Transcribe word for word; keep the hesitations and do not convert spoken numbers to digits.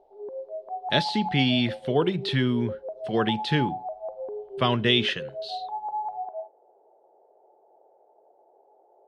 S C P forty-two forty-two Foundations.